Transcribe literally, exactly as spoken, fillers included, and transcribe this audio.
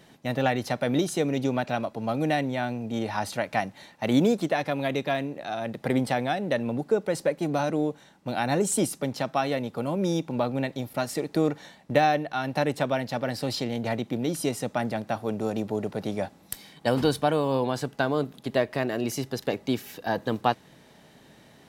yang telah dicapai Malaysia menuju matlamat pembangunan yang dihasratkan. Hari ini kita akan mengadakan uh, perbincangan dan membuka perspektif baru menganalisis pencapaian ekonomi, pembangunan infrastruktur dan antara cabaran-cabaran sosial yang dihadapi Malaysia sepanjang tahun dua ribu dua puluh tiga. Dan untuk separuh masa pertama, kita akan analisis perspektif uh, tempat